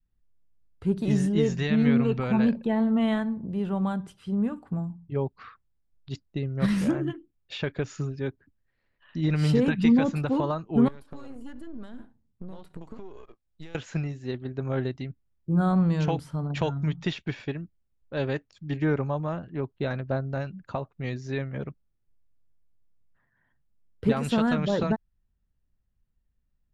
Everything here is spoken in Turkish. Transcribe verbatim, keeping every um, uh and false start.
Peki İz, izleyemiyorum izlediğinde böyle. komik gelmeyen bir romantik film yok mu? Yok. Ciddiyim, yok yani. Şakasız yok. yirminci Şey, The dakikasında Notebook. falan The Notebook'u uyuyakalarım. izledin mi? Notebook'u. Notebook'u yarısını izleyebildim, öyle diyeyim. İnanmıyorum Çok sana çok ya. müthiş bir film. Evet biliyorum ama yok yani, benden kalkmıyor, izleyemiyorum. Peki Yanlış sana ben, hatırlamıyorsam